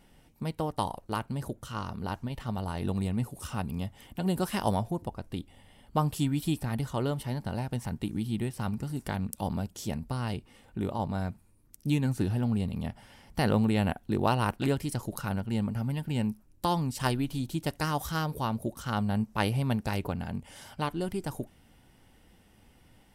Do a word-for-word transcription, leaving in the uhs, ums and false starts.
ไม่โต้ตอบรัฐไม่คุกคามรัฐไม่ทำอะไรโรงเรียนไม่คุกคามอย่างเงี้ยนักเรียนก็แค่ออกมาพูดปกติบางทีวิธีการที่เขาเริ่มใช้ตั้งแต่แรกเป็นสันติวิธีด้วยซ้ำก็คือการออกมาเขียนป้ายหรือออกมายื่นหนังสือให้โรงเรียนอย่างเงี้ยแต่โรงเรียนอ่ะหรือว่ารัฐเลือกที่จะคุกคามนักเรียนมันทำให้นักเรียนต้องใช้วิธีที่จะก้าวข้ามความคุกคามนั้นไปให้มันไกลกว่านั้นรัฐเลือกที่จะคุก